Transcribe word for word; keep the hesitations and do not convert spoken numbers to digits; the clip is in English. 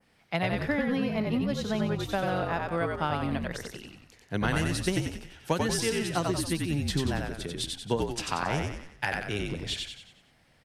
And I'm currently an English language fellow at Burapha University. And my name is Big. For this series, I'll be speaking two languages, both Thai and English.